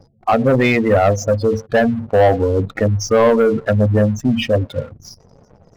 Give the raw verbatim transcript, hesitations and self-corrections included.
Other areas such as Ten Forward can serve as emergency shelters.